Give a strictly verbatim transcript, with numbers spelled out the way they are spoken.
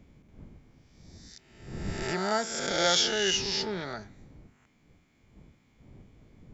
гимнастика для шеи шушунина